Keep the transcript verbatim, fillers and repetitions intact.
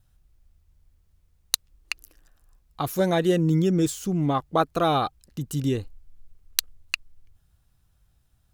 Afueng adie ningie mesum ma quatra titidie.